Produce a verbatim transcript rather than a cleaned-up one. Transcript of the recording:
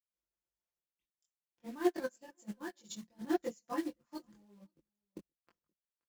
прямая трансляция матча чемпионата испании по футболу